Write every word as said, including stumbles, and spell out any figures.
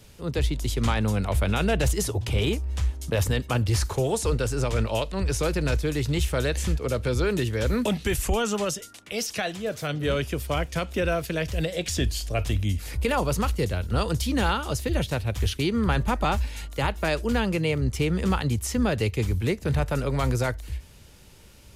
unterschiedliche Meinungen aufeinander. Das ist okay. Das nennt man Diskurs und das ist auch in Ordnung. Es sollte natürlich nicht verletzend oder persönlich werden. Und bevor sowas eskaliert, haben wir euch gefragt, habt ihr da vielleicht eine Exit-Strategie? Genau, was macht ihr dann? Ne? Und Tina aus Filderstadt hat geschrieben, mein Papa, der hat bei unangenehmen Themen immer an die Zimmerdecke geblickt und hat dann irgendwann gesagt,